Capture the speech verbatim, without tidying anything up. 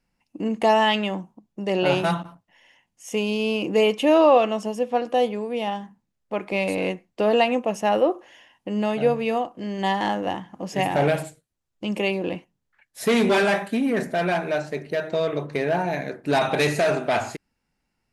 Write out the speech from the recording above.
Mm, Cada año, de ley. Ajá. Sí, de hecho nos hace falta lluvia, porque todo el año pasado no Ah, llovió nada, o está sea, las... increíble. Sí, igual aquí está la, la sequía, todo lo que da, la presa es vacía.